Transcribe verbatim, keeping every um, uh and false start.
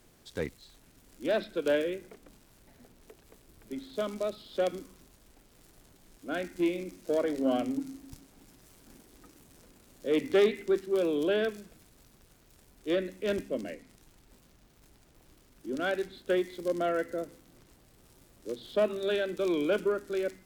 states, yesterday, December seventh, nineteen forty-one, a date which will live in infamy, the United States of America was suddenly and deliberately